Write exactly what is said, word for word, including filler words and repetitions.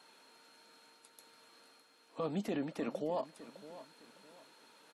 うわ、見てる見てる、怖っ。